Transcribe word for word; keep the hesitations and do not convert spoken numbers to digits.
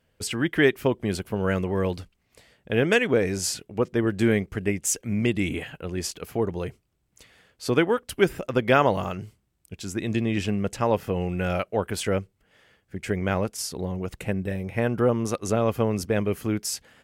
was to recreate folk music from around the world. And in many ways, what they were doing predates MIDI, at least affordably. So they worked with the Gamelan, which is the Indonesian metallophone uh, orchestra, featuring mallets, along with kendang hand drums, xylophones, bamboo flutes,